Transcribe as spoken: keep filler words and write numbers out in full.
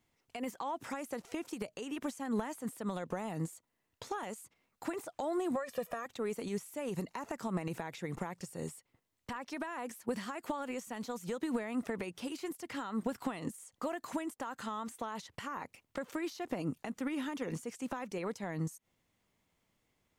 And is all priced at fifty to eighty percent less than similar brands. Plus, Quince only works with factories that use safe and ethical manufacturing practices. Pack your bags with high-quality essentials you'll be wearing for vacations to come with Quince. Go to quince.com slash pack for free shipping and three sixty-five day returns.